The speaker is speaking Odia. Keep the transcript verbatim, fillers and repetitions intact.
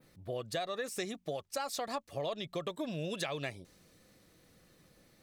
ବଜାରରେ ସେହି ପଚାସଢ଼ା ଫଳ ନିକଟକୁ ମୁଁ ଯାଉନାହିଁ।